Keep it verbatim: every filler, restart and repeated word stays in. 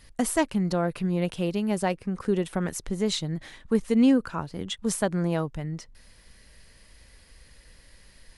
A second door communicating, as I concluded from its position, with the new cottage was suddenly opened.